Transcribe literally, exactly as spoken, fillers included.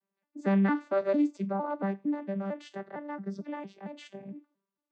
Sein Nachfolger ließ die Bauarbeiten an der neuen Stadtanlage sogleich einstellen.